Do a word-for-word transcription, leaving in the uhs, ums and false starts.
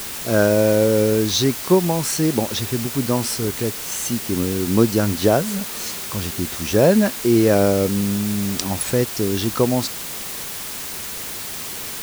Euh, j'ai commencé, bon, j'ai fait beaucoup de danse classique et moderne jazz quand j'étais tout jeune, et euh, en fait j'ai commencé